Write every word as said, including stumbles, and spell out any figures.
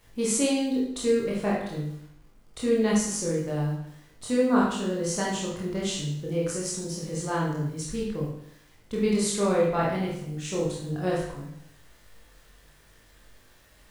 He seemed too effective, too necessary there, too much of an essential condition for the existence of his land and his people, to be destroyed by anything short of an earthquake.